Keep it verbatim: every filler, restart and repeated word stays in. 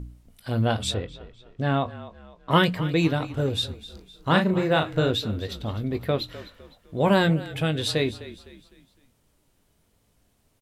And that's it. Now, I can be that person. I can be that person this time, because what I'm trying to say is,